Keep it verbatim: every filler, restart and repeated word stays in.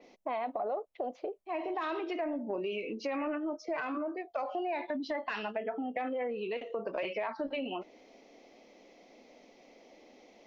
হ্যাঁ, বলো, শুনছি। হ্যাঁ, কিন্তু আমি যেটা আমি বলি, যেমন হচ্ছে আমাদের তখনই একটা বিষয় কান্না পায় যখন এটা আমরা রিলেট করতে পারি যে আসলে